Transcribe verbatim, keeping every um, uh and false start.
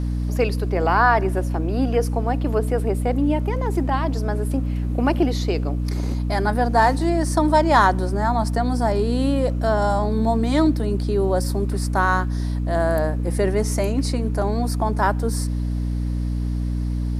Conselhos tutelares, as famílias, como é que vocês recebem, e até nas idades, mas assim, como é que eles chegam? É, na verdade, são variados, né? Nós temos aí uh, um momento em que o assunto está uh, efervescente, então os contatos